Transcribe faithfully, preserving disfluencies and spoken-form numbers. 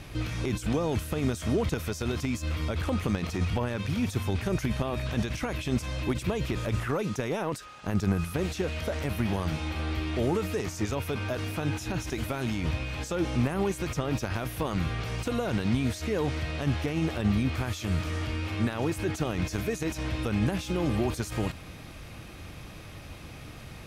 Its world-famous water facilities are complemented by a beautiful country park and attractions which make it a great day out and an adventure for everyone. All of this is offered at fantastic value, so now is the time to have fun, to learn a new skill and gain a new passion. Now is the time to visit the National Water Sport.